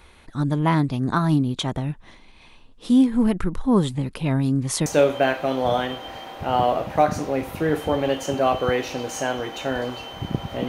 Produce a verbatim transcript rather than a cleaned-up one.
on the landing, eyeing each other. He who had proposed their carrying the stove back online. Uh, approximately three or four minutes into operation, the sound returned, and